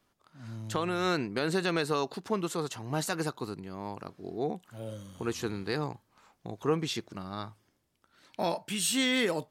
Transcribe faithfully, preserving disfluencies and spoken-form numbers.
음. 저는 면세점에서 쿠폰도 써서 정말 싸게 샀거든요. 라고 음. 보내주셨는데요. 어, 그런 빚이 있구나. 어, 빚이 어,